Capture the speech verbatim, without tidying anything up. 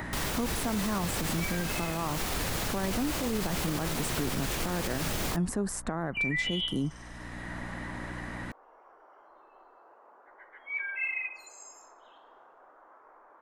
Hope some house isn't very far off, for I don't believe I can lug this boot much farther. I'm so starved and shaky.